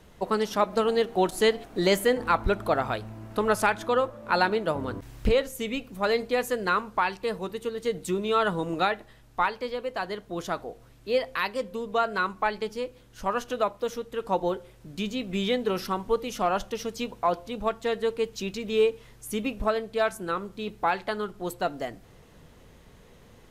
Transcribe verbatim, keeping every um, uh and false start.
ওখানে সব ধরনের কোর্সের লেসেন আপলোড করা হয়। তোমরা সার্চ করো আলামিন রহমান। ফের সিভিক ভলেন্টিয়ার্সের নাম পাল্টে হতে চলেছে জুনিয়র হোমগার্ড, পাল্টে যাবে তাদের পোশাকও। এর আগে দুবার নাম পাল্টেছে। স্বরাষ্ট্র দপ্তর সূত্রে খবর, ডিজি বিজেন্দ্র সম্প্রতি স্বরাষ্ট্র সচিব অত্রি ভট্টাচার্যকে চিঠি দিয়ে সিভিক ভলেন্টিয়ার্স নামটি পাল্টানোর প্রস্তাব দেন।